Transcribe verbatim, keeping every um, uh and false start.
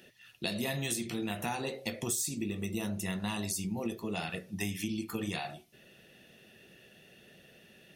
La diagnosi prenatale è possibile mediante analisi molecolare dei villi coriali.